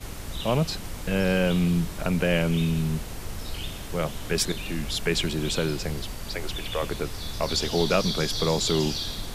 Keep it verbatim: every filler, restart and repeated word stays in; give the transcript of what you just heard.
on it. Um, and then, well, basically two spacers either side of the single, single speech sprocket that obviously hold that in place, but also